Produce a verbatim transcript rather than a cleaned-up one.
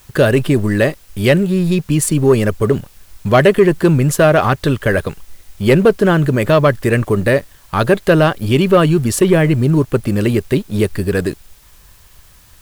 க்கு அருகே உள்ள என்ஈஈபிசிஓ எனப்படும் வடகிழக்கு மின்சார ஆற்றல் கழகம் எண்பத்து நான்கு மெகாவாட் திறன் கொண்ட அகர்தலா எரிவாயு விசையாழி மின் உற்பத்தி நிலையத்தை இயக்குகிறது.